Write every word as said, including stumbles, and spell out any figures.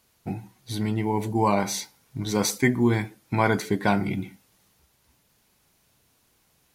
zmieniło w głaz, w zastygły, martwy kamień.